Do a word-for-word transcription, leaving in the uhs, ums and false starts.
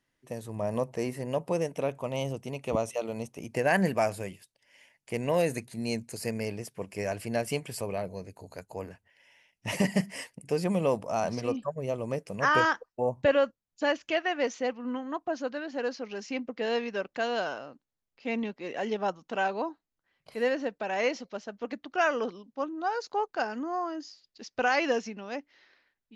en su mano, te dicen, no puede entrar con eso, tiene que vaciarlo en este, y te dan el vaso ellos, que no es de quinientos mililitros, porque al final siempre sobra algo de Coca-Cola. Entonces yo me lo, ah, me lo Así. tomo y ya lo meto, ¿no? Pero Ah, oh, pero ¿sabes qué debe ser? No, no pasó, debe ser eso recién, porque debe haber cada genio que ha llevado trago, que debe ser para eso, pasar, porque tú, claro, los, pues no es coca, no es Sprite, así, ¿no ve?